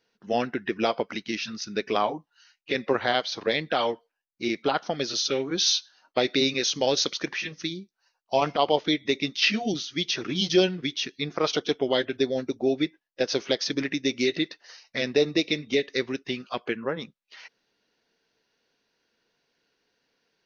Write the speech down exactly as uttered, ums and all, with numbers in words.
want to develop applications in the cloud can perhaps rent out a platform as a service by paying a small subscription fee. On top of it, they can choose which region, which infrastructure provider they want to go with. That's a flexibility, they get it, and then they can get everything up and running.